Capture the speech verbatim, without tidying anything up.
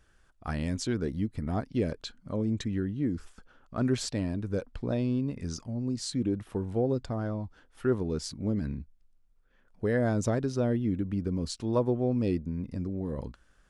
I answer that you cannot yet, owing to your youth, understand that playing is only suited for volatile, frivolous women, whereas I desire you to be the most lovable maiden in the world.